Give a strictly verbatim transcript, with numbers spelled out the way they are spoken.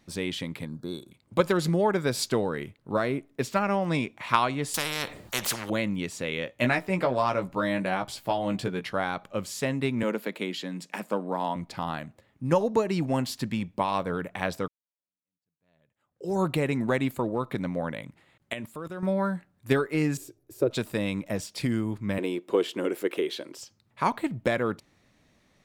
can be. But there's more to this story, right? It's not only how you say it, it's when you say it. And I think a lot of brand apps fall into the trap of sending notifications at the wrong time. Nobody wants to be bothered as they're or getting ready for work in the morning. And furthermore, there is such a thing as too many push notifications. How could better